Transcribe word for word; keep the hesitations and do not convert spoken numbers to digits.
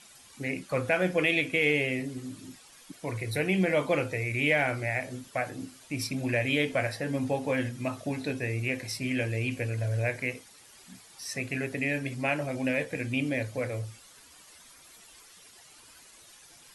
Me, contame, ponele que, porque yo ni me lo acuerdo, te diría, me, pa- disimularía y para hacerme un poco el más culto te diría que sí, lo leí, pero la verdad que sé que lo he tenido en mis manos alguna vez, pero ni me acuerdo.